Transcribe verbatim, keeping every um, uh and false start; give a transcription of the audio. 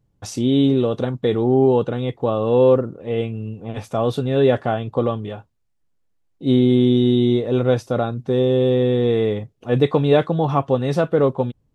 Brasil, otra en Perú, otra en Ecuador, en, en Estados Unidos y acá en Colombia. Y el restaurante es de comida como japonesa, pero comida